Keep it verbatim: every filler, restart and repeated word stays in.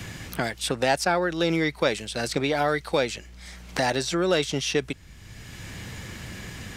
All right, so that's our linear equation. So that's going to be our equation. That is the relationship between